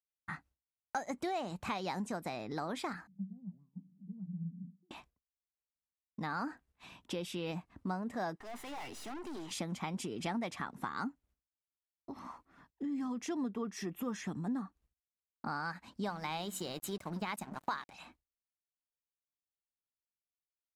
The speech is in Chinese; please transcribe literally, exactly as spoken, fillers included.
呃，对，太阳就在楼上。喏，这是蒙特戈菲尔兄弟生产纸张的厂房。哦，要这么多纸做什么呢？啊，用来写鸡同鸭讲的话呗。